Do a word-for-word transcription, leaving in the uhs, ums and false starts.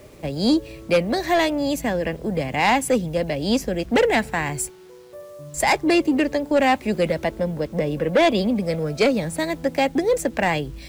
bayi dan menghalangi saluran udara sehingga bayi sulit bernafas. Saat bayi tidur tengkurap juga dapat membuat bayi berbaring dengan wajah yang sangat dekat dengan spray.